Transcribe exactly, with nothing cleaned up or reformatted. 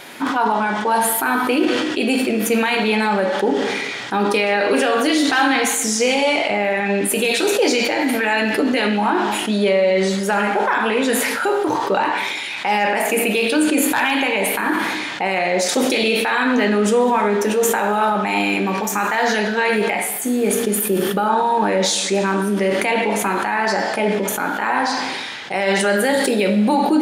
pour avoir un poids santé et définitivement être bien dans votre peau. Donc euh, aujourd'hui, je vous parle d'un sujet, euh, c'est quelque chose que j'ai fait il y a une couple de mois, puis euh, je vous en ai pas parlé, je sais pas pourquoi, euh, parce que c'est quelque chose qui est super intéressant. Euh, je trouve que les femmes de nos jours, on veut toujours savoir, ben, mon pourcentage de gras il est assis, est-ce que c'est bon, euh, je suis rendue de tel pourcentage à tel pourcentage. Euh, je dois dire qu'il y a beaucoup de